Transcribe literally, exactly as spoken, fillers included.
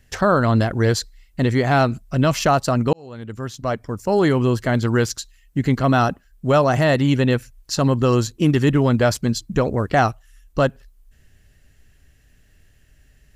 turn on that risk. And if you have enough shots on goal and a diversified portfolio of those kinds of risks, you can come out well ahead, even if some of those individual investments don't work out. But